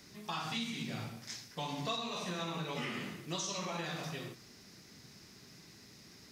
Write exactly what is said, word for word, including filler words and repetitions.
pacífica con todos los ciudadanos de Logroño, no solo el barrio de Estación.